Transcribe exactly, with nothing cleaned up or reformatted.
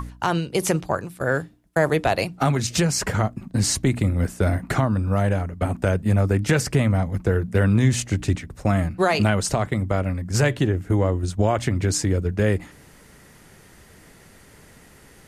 um, it's important for, for everybody. I was just car- speaking with uh, Carmen Rideout about that. You know, they just came out with their, their new strategic plan. Right. And I was talking about an executive who I was watching just the other day.